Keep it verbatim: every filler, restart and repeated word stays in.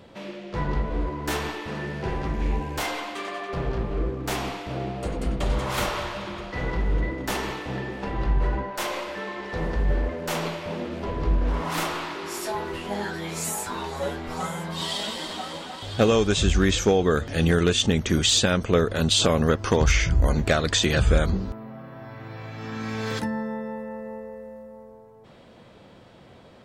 Hello, this is Rhys Fulber, and you're listening to Sampler and Sans Reproche on Galaxy F M.